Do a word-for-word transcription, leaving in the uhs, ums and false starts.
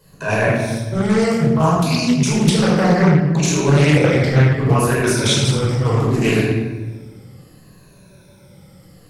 And बाकी जो मुझे लगता है कि कुछ लोगों ने बहुत सारे डिस्कशंस हुए हैं, और भी दे रहे हैं।